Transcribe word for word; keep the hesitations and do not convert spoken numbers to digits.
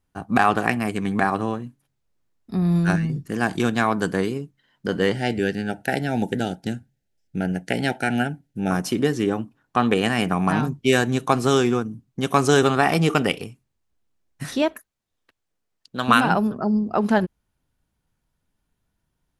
À, bào được anh này thì mình bào thôi. Đấy, Ừm. thế là yêu nhau đợt đấy. Đợt đấy hai đứa thì nó cãi nhau một cái đợt nhá, mà nó cãi nhau căng lắm, mà chị biết gì không, con bé này nó mắng con Sao? kia như con dơi luôn, như con dơi con vẽ như con đẻ. Khiếp. Nó Thế mà mắng. ông ông ông thần